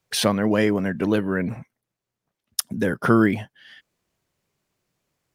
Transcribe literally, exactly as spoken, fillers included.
on their way when they're delivering their curry.